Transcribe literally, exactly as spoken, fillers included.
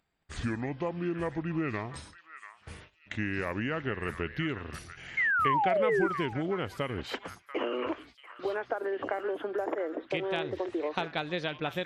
Mencionó también la primera que había que repetir. Encarna Fuertes, muy buenas tardes. Buenas tardes, Carlos, un placer. ¿Qué tal, contigo. Alcaldesa? El placer